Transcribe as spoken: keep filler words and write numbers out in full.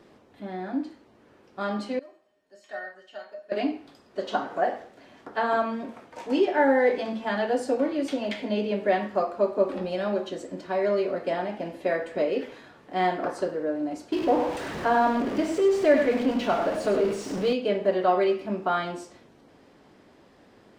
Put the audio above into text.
And onto the star of the chocolate pudding, the chocolate. Um, we are in Canada, so we're using a Canadian brand called Coco Camino, which is entirely organic and fair trade, and also they're really nice people. Um, this is their drinking chocolate, so it's vegan, but it already combines